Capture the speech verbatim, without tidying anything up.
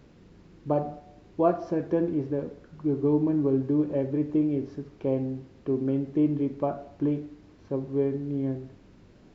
but what's certain is the Government will do everything its can to maintain Republic